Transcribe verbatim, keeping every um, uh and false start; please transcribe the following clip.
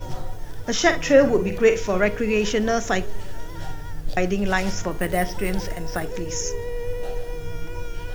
A shared trail would be great for recreational cycling, guiding lines for pedestrians and cyclists.